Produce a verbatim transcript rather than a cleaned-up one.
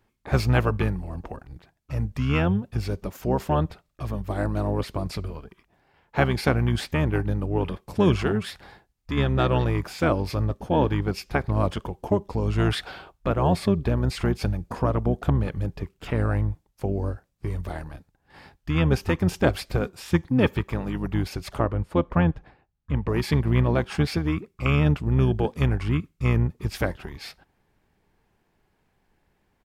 has never been more important, and D M is at the forefront of environmental responsibility. Having set a new standard in the world of closures, D M not only excels in the quality of its technological core closures, but also demonstrates an incredible commitment to caring for the environment. D M has taken steps to significantly reduce its carbon footprint, embracing green electricity and renewable energy in its factories.